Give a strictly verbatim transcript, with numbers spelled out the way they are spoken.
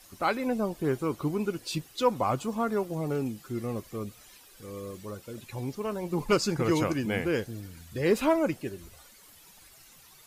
딸리는 상태에서 그분들을 직접 마주하려고 하는 그런 어떤 어 뭐랄까 경솔한 행동을 하시는 그렇죠. 경우들이 있는데 네. 음. 내상을 입게 됩니다.